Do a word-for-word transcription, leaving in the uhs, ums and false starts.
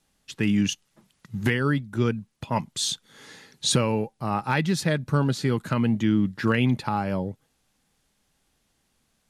They use very good pumps. So uh, I just had Permaseal come and do drain tile